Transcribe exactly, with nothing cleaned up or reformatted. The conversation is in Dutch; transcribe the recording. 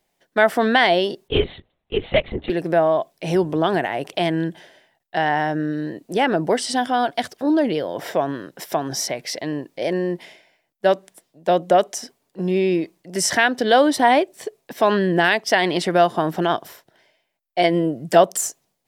Maar voor mij is, is seks natuurlijk wel heel belangrijk. En um, ja, mijn borsten zijn gewoon echt onderdeel van, van seks. En, en dat, dat dat nu... De schaamteloosheid van naakt zijn is er wel gewoon vanaf. En dat